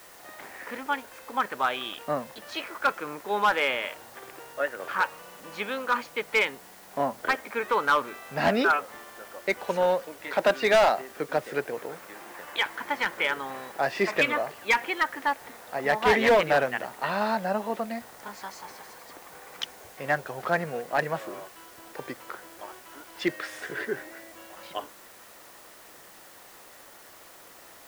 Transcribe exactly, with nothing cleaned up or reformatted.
車に突っ込まれた場合、うん、いち区画向こうまでは自分が走ってて、うん、帰ってくると治る。何？え、この形が復活するってこと？いや、形じゃなくて、あのー、あ、システムが焼けなくなって、あ、焼けるようになるんだ。ああ、なるほどね。そうそうそうそうそう。え、なんか他にもあります？トピック。チップス。あ、